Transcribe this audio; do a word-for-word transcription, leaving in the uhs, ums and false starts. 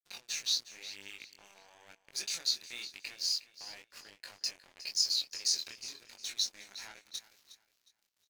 interesting, uh, it was interesting to me because I create content on a consistent basis, but using the most recently on how to